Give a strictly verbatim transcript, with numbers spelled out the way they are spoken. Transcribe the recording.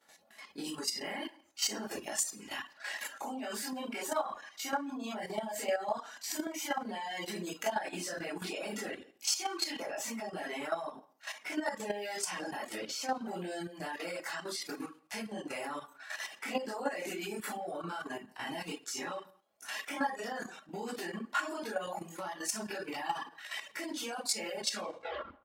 이무진의 신호등이었습니다. 공영수님께서 주현미님 안녕하세요. 수능 시험날 되니까 이전에 우리 애들 시험 칠 때가 생각나네요. 큰아들, 작은아들 시험 보는 날에 가보지도 못했는데요. 그래도 애들이 부모 원망은 안 하겠지요. 큰아들은 뭐든 파고들어 공부하는 성격이라 큰 기업체에 졸업